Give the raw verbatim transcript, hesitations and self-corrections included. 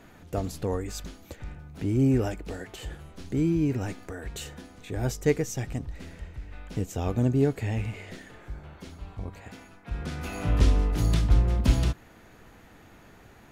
dumb stories. Be like Bert. Be like Bert. Just take a second. It's all gonna be okay. Okay.